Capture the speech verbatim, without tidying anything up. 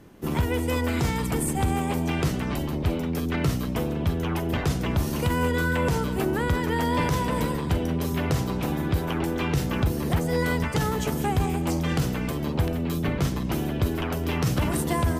Everything has been said. Girl, no will be murdered. Love the life, don't you fret. I was down.